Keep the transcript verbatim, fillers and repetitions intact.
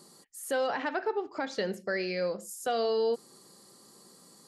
So I have a couple of questions for you. So